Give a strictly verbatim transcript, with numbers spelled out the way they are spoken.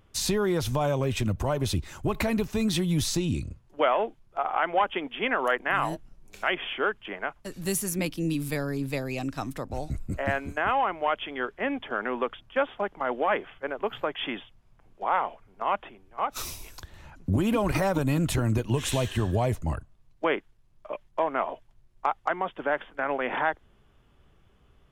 Serious violation of privacy. What kind of things are you seeing? Well, uh, I'm watching Gina right now. What? Nice shirt, Gina. This is making me very, very uncomfortable. And now I'm watching your intern who looks just like my wife, and it looks like she's, wow, naughty, naughty. We don't have an intern that looks like your wife, Mark. Wait. Uh, oh, no. I, I must have accidentally hacked